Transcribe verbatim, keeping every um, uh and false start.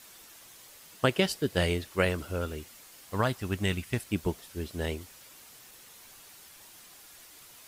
My guest today is Graham Hurley, a writer with nearly fifty books to his name.